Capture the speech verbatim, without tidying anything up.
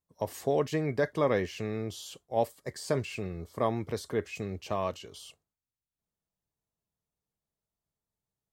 of forging declarations of exemption from prescription charges.